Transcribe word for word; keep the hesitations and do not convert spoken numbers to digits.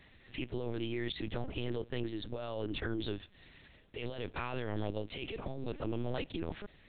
people over the years who don't handle things as well in terms of they let it bother them or they'll take it home with them. I'm like, you know, for